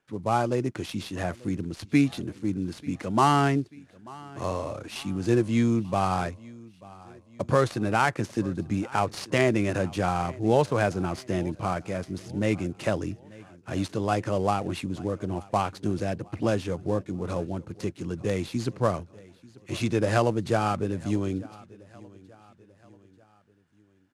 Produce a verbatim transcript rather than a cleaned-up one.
were violated because she should have freedom of speech and the freedom to speak her mind. Uh, she was interviewed by a person that I consider to be outstanding at her job, who also has an outstanding podcast, Missus Megyn Kelly. I used to like her a lot when she was working on Fox News. I had the pleasure of working with her one particular day. She's a pro, and she did a hell of a job interviewing